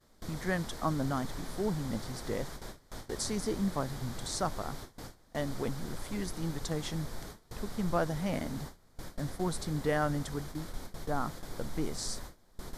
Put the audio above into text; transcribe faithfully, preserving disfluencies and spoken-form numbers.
He dreamt on the night before he met his death that Caesar invited him to supper, and when he refused the invitation, took him by the hand and forced him down into a deep, dark abyss.